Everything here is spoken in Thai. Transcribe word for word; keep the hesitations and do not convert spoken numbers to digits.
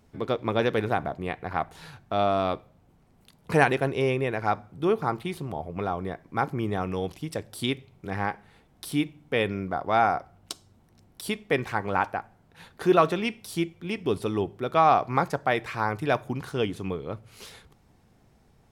มันก็มันก็จะเป็นลักษณะแบบนี้นะครับขณะเดียวกันเองเนี่ยนะครับด้วยความที่สมองของเราเนี่ยมักมีแนวโน้มที่จะคิดนะฮะคิดเป็นแบบว่าคิดเป็นทางลัดอ่ะคือเราจะรีบคิดรีบด่วนสรุปแล้วก็มักจะไปทางที่เราคุ้นเคยอยู่เสมอ